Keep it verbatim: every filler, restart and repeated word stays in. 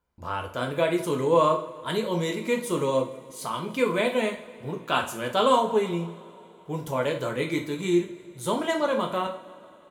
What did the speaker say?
भारतांत गाडी चलोवप आनी अमेरिकेंत चलोवप सामकें वेगळें म्हूण कांचवेतालों हांव पयलीं, पूण थोडे धडे घेतकीर जमलें मरे म्हाका.